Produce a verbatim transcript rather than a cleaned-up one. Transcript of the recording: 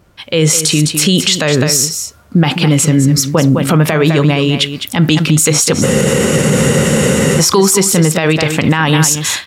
is to teach those mechanisms when from a very young age and be consistent with it. The school system is very different now. You know,